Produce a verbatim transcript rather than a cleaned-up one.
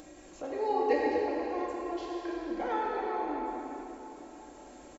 Салют, я хочу покататься на машинках в Гану.